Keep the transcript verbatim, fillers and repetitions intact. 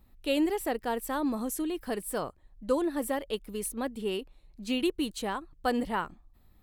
केंद्र सरकारचा महसुली खर्च दोन हजार एकवीस मध्ये जीडीपीच्या पंधरा.